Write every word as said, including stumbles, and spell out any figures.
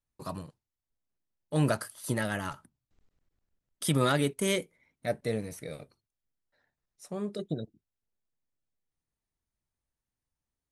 とかも音楽聴きながら気分上げてやってるんですけど、その時の、